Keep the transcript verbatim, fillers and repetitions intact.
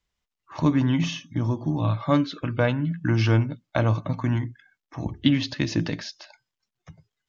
Frobenius eut recours à Hans Holbein le Jeune, alors inconnu, pour illustrer ses textes.